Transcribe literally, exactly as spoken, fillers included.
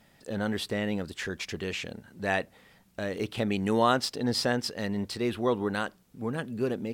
an understanding of the church tradition, that uh, it can be nuanced in a sense, and in today's world, we're not we're not good at making